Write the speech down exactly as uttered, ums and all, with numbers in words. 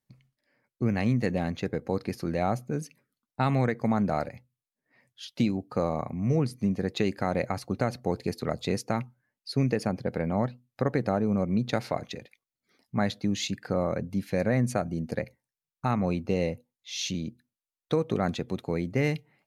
Înainte de a începe podcastul de astăzi, am o recomandare. Știu că mulți dintre cei care ascultați podcastul acesta sunteți antreprenori, proprietarii unor mici afaceri. Mai știu și că diferența dintre am o idee și totul a început cu o idee